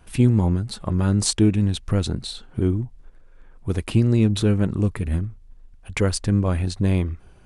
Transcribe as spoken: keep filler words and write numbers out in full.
A few moments a man stood in his presence, who, with a keenly observant look at him, addressed him by his name.